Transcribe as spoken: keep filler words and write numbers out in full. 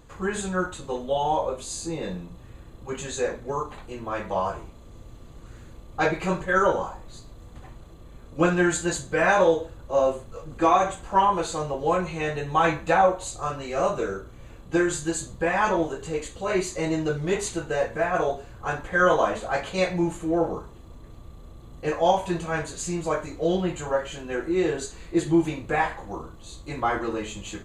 prisoner to the law of sin, which is at work in my body. I become paralyzed. When there's this battle of God's promise on the one hand and my doubts on the other, there's this battle that takes place, and in the midst of that battle, I'm paralyzed. I can't move forward. And oftentimes it seems like the only direction there is is moving backwards in my relationship